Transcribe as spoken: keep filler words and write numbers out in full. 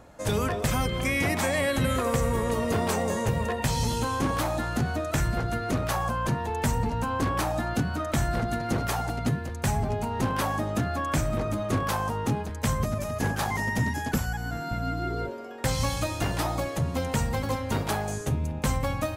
तू ठकी देलू